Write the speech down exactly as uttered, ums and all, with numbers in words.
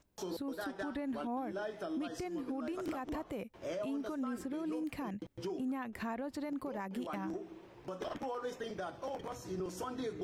ᱥᱩᱥᱩᱯᱩᱨ ᱨᱮᱱ ᱦᱚᱲ ᱢᱤᱫᱴᱮᱱ ᱦᱩᱰᱤᱧ ᱠᱟᱛᱷᱟᱛᱮ ᱤᱧ ᱠᱚ ᱱᱤᱥᱲᱟᱹᱣ ᱞᱤᱧᱠᱷᱟᱱ ᱤᱧᱟᱹᱜ ᱜᱷᱟᱨᱚᱸᱡᱽ ᱨᱮᱱ ᱠᱚ ᱨᱟᱹᱜᱤᱜᱼᱟ।